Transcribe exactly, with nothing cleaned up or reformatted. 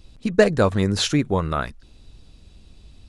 He begged of me in the street one night.